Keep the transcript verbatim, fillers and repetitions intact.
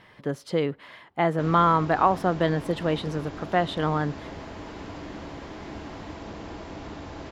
This too, as a mom, but also I've been in situations as a professional, and